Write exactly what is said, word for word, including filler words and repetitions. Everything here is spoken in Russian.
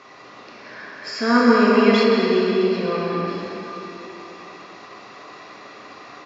самые мерзкие видео